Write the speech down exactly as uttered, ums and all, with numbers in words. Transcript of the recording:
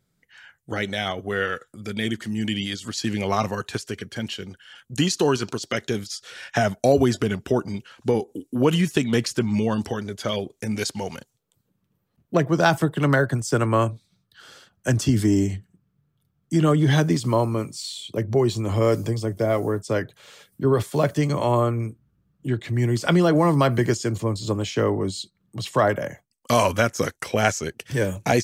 right now where the Native community is receiving a lot of artistic attention. These stories and perspectives have always been important, but what do you think makes them more important to tell in this moment? Like with African-American cinema and T V, you know, you had these moments like Boys in the Hood and things like that, where it's like you're reflecting on your communities. I mean, like one of my biggest influences on the show was was Friday. Oh, that's a classic. Yeah. I